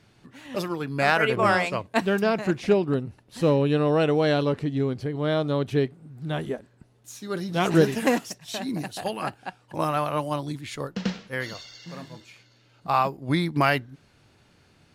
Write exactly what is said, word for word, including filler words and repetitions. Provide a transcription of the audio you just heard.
doesn't really matter to me. So. They're not for children. So, you know, right away I look at you and think, well, no, Jake, not yet. See what he not just ready. Did? That's genius. Hold on. Hold on. I don't want to leave you short. There you go. Uh, we, my